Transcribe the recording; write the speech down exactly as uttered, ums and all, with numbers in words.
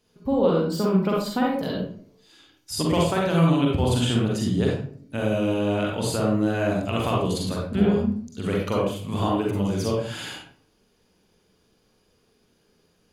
på som proffsfighter? Som proffsfighter har jag hållit på sedan tjugohundratio. Eh, och sen eh, i alla fall då som sagt på mm. record vanligt om man säger så.